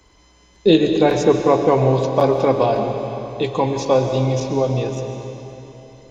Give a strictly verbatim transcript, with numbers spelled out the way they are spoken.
Ele traz seu próprio almoço para o trabalho e come sozinho em sua mesa.